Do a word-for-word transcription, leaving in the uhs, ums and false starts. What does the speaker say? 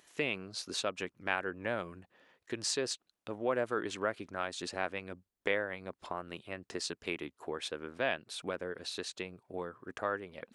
things, the subject matter known, consist of whatever is recognized as having a bearing upon the anticipated course of events, whether assisting or retarding it.